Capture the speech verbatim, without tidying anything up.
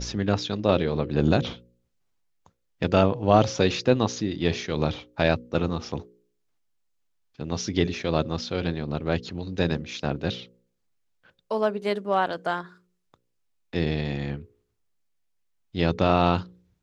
simülasyonda arıyor olabilirler. Ya da varsa işte nasıl yaşıyorlar? Hayatları nasıl? İşte nasıl gelişiyorlar, nasıl öğreniyorlar? Belki bunu denemişlerdir. Olabilir bu arada. Ee, Ya da